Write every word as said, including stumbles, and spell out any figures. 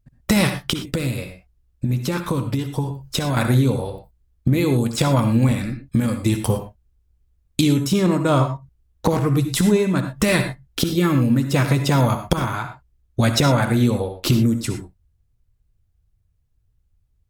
tek kipe ni cako odiko cawa aryo me o cawa ang'wen me odiko. I otieno dok koth bicwe matek ki yamo me cake cawa apar wa cawa aryo ki nucu.